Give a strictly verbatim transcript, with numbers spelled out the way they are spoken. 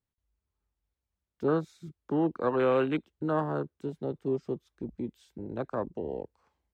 Das Burgareal liegt innerhalb des Naturschutzgebiets Neckarburg.